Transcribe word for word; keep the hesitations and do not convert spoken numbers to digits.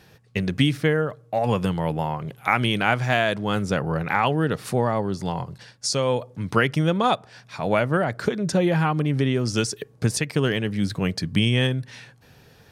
And to be fair, all of them are long. I mean, I've had ones that were an hour to four hours long. So I'm breaking them up. However, I couldn't tell you how many videos this particular interview is going to be in.